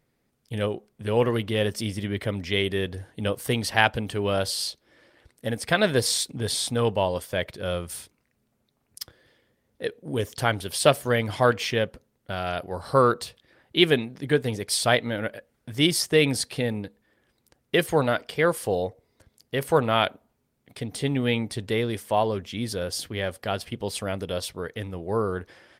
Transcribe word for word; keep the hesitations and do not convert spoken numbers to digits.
you know, the older we get, it's easy to become jaded. You know, things happen to us. And it's kind of this this snowball effect of, it, with times of suffering, hardship, uh, or hurt, even the good things, excitement. These things can, if we're not careful, if we're not continuing to daily follow Jesus, we have God's people surrounded us, we're in the Word,